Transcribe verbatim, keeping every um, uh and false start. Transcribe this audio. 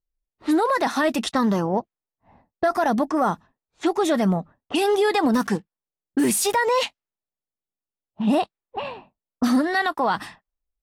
角まで生えてきたんだよ。だから僕は、職女でも、剣牛でもなく、牛だね。え？女の子は、